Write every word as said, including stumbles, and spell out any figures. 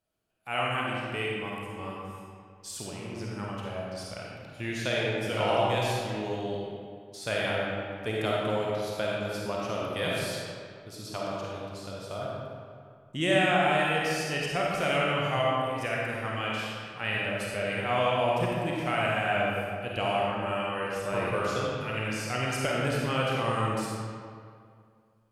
I don't have these big month-to-month swings in how much I have to spend. So you're saying in so, August you will say, I think I'm going to spend this much on gifts. This is how much I need to set aside. Yeah, it's it's tough because I don't know how exactly how much I end up spending. I'll, I'll typically try to have a dollar amount where it's like per person. I'm gonna I'm gonna spend this much on